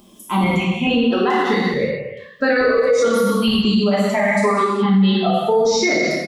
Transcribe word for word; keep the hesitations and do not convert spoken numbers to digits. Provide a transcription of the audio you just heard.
and a decayed electric grid. Federal officials believe the U S territory can make a full shift